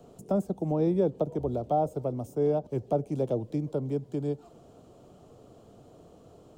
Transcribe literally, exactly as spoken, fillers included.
Instancias como ella, el Parque Por la Paz, el Balmaceda, el Parque Ilacautín también tiene